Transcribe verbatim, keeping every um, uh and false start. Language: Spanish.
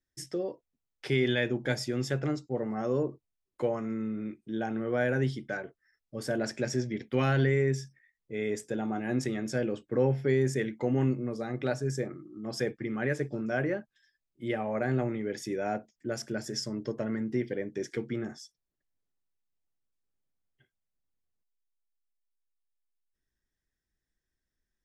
visto que la educación se ha transformado con la nueva era digital. O sea, las clases virtuales, este, la manera de enseñanza de los profes, el cómo nos dan clases en, no sé, primaria, secundaria, y ahora en la universidad las clases son totalmente diferentes. ¿Qué opinas?